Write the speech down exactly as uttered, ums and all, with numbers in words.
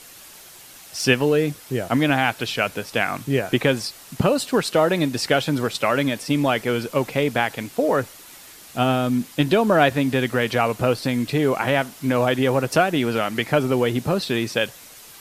civilly, yeah. I'm going to have to shut this down. Yeah. Because posts were starting and discussions were starting. It seemed like it was okay back and forth. Um, and Domer, I think, did a great job of posting, too. I have no idea what side he was on because of the way he posted. He said,